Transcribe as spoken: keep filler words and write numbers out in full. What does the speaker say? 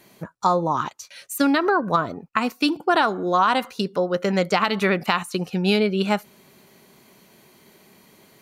a lot. So number one, I think what a lot of people within the data-driven fasting community have